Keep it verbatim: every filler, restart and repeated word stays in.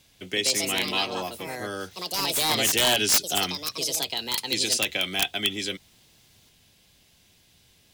basing my model off of her. And my dad, and my dad, and my dad is, um, he's just like a, ma- I mean, he's, he's just a, like a, ma- I mean, he's a